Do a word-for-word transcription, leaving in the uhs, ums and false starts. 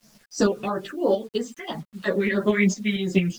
So our tool is Fred that we are going to be using